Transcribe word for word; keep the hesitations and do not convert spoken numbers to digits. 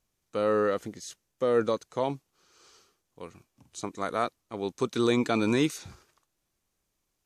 Spur, I think it's spur dot com or something like that. I will put the link underneath.